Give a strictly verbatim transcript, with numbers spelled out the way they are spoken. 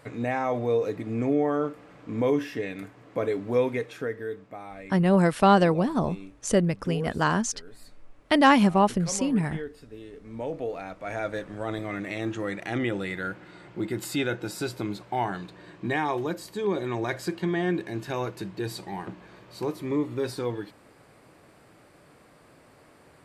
now will ignore motion, but it will get triggered by... I know her father well, said McLean at last, and I have often seen her. Come over here to the mobile app. I have it running on an Android emulator. We can see that the system's armed. Now let's do an Alexa command and tell it to disarm. So let's move this over.